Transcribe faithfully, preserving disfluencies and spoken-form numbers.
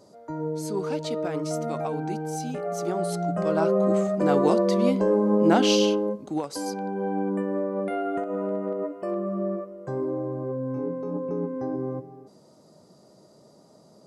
Słuchacie Państwo audycji Związku Polaków na Łotwie Nasz Głos.